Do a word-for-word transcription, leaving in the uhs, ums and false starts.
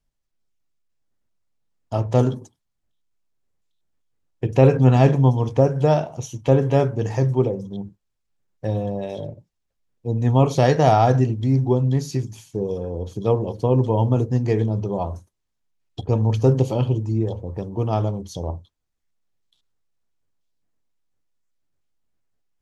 التالت. التالت من هجمة مرتدة، أصل التالت ده بنحبه لأنه آه نيمار ساعتها عادل بيه جوان ميسي في في دوري الأبطال، وبقى هما الاتنين جايبين قد بعض، وكان مرتدة في آخر دقيقة، فكان جون عالمي بصراحة.